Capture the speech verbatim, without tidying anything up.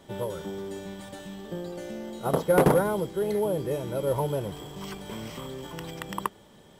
Boy. I'm Scott Brown with Green Wind and Other Home Energy.